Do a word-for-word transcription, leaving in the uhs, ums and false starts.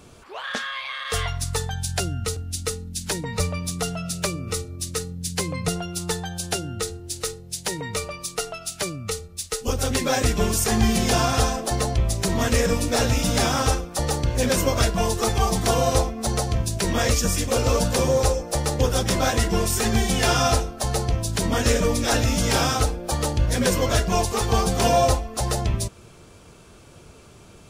Bari bolsinha, maneiro um galinha, é mesmo vai pouco a pouco, mas já se louco. Bota bari bolsinha, maneiro um galinha, é mesmo vai pouco a pouco.